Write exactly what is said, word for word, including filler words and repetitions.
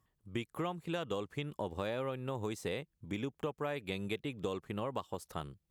Vikramshila dolphin অভয়াৰণ্য হৈছে বিলুপ্তপ্ৰায় গেংগেটিক ডলফিনৰ বাসস্থান।